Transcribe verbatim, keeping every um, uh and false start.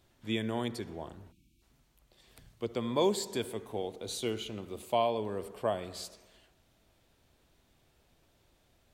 the Anointed One. But the most difficult assertion of the follower of Christ